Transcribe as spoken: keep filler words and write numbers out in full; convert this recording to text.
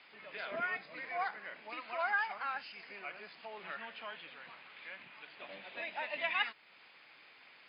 Yeah. Before, I, before, before I ask you, I just told her. There's no charges right now. Okay? Let's go. Wait, uh, there has